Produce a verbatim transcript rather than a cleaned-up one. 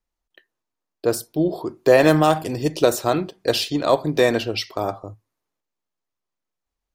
Das Buch "Dänemark in Hitlers Hand" erschien auch in dänischer Sprache.